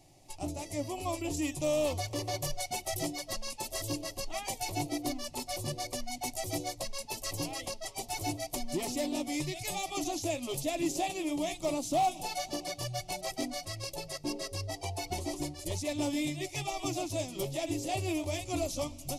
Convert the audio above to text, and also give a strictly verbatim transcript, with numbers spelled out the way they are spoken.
Hasta que fue un hombrecito. Y así es la vida, ¿y qué vamos a hacer? Luchar y ser de mi buen corazón. Y así es la vida, ¿y qué vamos a hacer? Luchar y ser de mi buen corazón.